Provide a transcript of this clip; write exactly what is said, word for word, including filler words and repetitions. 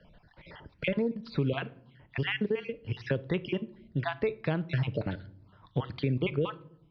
Peninsular land ᱨᱮ ᱦᱤᱥᱟᱹᱵ ᱛᱮᱠᱤᱱ ᱜᱟᱛᱮᱜ ᱠᱟᱱ ᱛᱟᱦᱮᱸ ᱠᱟᱱᱟ᱾ ᱩᱱᱠᱤᱱ ᱵᱮᱜᱚᱨ